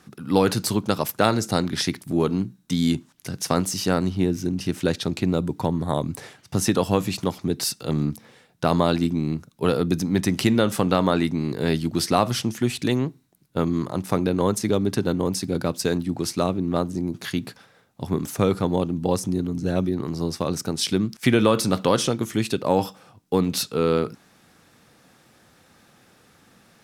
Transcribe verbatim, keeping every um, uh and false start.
Leute zurück nach Afghanistan geschickt wurden, die seit zwanzig Jahren hier sind, hier vielleicht schon Kinder bekommen haben. Das passiert auch häufig noch mit ähm, damaligen oder mit den Kindern von damaligen äh, jugoslawischen Flüchtlingen. Ähm, Anfang der neunziger, Mitte der neunziger gab es ja in Jugoslawien einen wahnsinnigen Krieg, auch mit dem Völkermord in Bosnien und Serbien und so, das war alles ganz schlimm. Viele Leute nach Deutschland geflüchtet auch und äh,